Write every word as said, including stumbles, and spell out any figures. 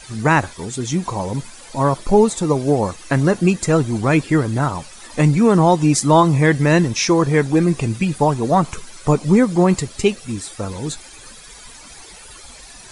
Radicals, as you call them, are opposed to the war, and let me tell you right here and now, and you and all these long-haired men and short-haired women can beef all you want to, but we're going to take these fellows